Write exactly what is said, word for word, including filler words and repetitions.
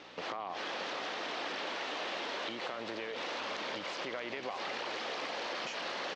とか、いい感じでいつきがいれば